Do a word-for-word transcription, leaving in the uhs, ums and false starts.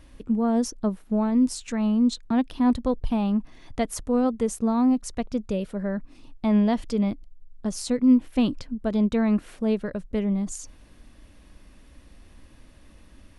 It was of one strange, unaccountable pang that spoiled this long-expected day for her, and left in it a certain faint but enduring flavor of bitterness.